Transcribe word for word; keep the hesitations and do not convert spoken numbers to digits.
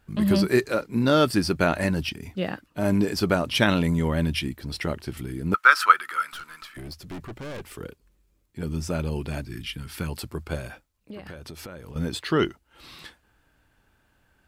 Because mm-hmm. it, uh, nerves is about energy. Yeah. And it's about channeling your energy constructively. And the best way to go into an interview is to be prepared for it. You know, there's that old adage, you know, fail to prepare, yeah. prepare to fail. And it's true.